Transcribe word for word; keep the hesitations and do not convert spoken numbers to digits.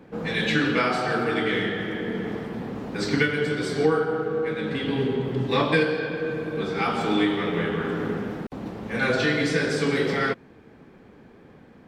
and a true ambassador for the game. His commitment to the sport and the people who loved it was absolutely unwavering. And as Jamie said so many times,